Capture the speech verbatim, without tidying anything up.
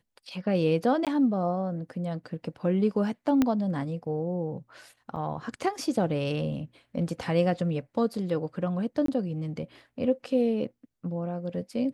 제가 예전에 한번 그냥 그렇게 벌리고 했던 거는 아니고, 어, 학창 시절에 왠지 다리가 좀 예뻐지려고 그런 걸 했던 적이 있는데, 이렇게 뭐라 그러지?